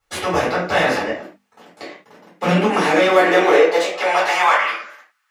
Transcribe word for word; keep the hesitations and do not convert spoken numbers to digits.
तो भारतात तयार झाल्या. परंतु महागाई वाढल्यामुळे त्याची किंमतही वाढली.